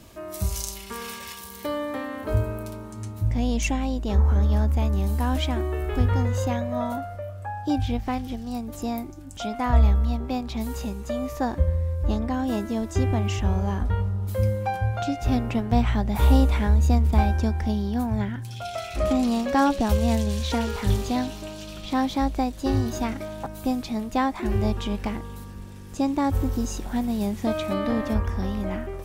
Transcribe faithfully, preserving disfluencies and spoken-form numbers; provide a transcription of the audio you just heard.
可以刷一点黄油在年糕上，会更香哦。一直翻着面煎，直到两面变成浅金色，年糕也就基本熟了。之前准备好的黑糖现在就可以用啦。在年糕表面淋上糖浆，稍稍再煎一下，变成焦糖的质感，煎到自己喜欢的颜色程度就可以啦。